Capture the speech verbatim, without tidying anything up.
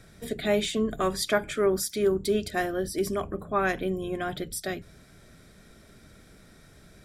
Certification of structural steel detailers is not required in the United States.